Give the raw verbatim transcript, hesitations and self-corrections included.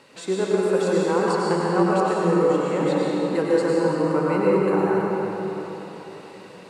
L'acció de professionals en noves tecnologies i el desenvolupament local.